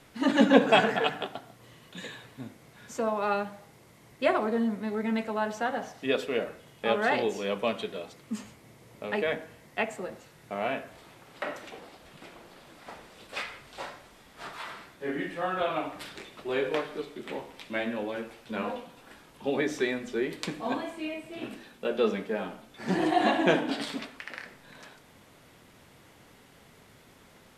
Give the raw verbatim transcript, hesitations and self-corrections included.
So, uh, yeah, we're gonna we're gonna make a lot of sawdust. Yes, we are. All Absolutely, right. a bunch of dust. Okay. I, excellent. All right. Have you turned on a lathe like this before? Manual lathe? No. no. Only C N C? Only C N C. That doesn't count.